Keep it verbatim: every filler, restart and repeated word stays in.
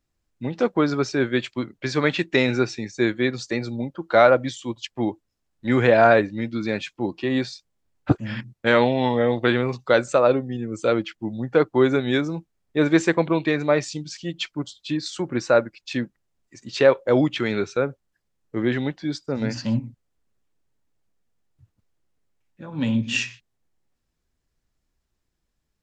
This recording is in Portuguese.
Muita coisa você vê, tipo, principalmente tênis, assim, você vê nos tênis muito caro, absurdo, tipo, mil reais, mil e duzentos, tipo, que isso? Sim. É um, é um, praticamente quase salário mínimo, sabe? Tipo, muita coisa mesmo. E às vezes você compra um tênis mais simples que, tipo, te supre, sabe? Que te, e te é, é útil ainda, sabe? Eu vejo muito isso Sim, também. sim, realmente.